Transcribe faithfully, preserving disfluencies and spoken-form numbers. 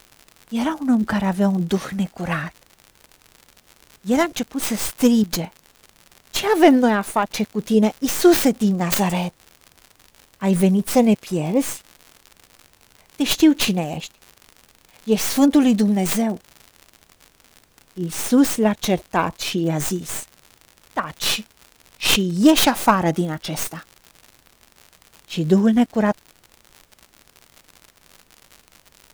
Era un om care avea un duh necurat. El a început să strige: ce avem noi a face cu tine, Iisuse din Nazaret? Ai venit să ne pierzi? Te știu cine ești. Ești Sfântul lui Dumnezeu. Iisus l-a certat și i-a zis: taci și ieși afară din acesta. Și duhul necurat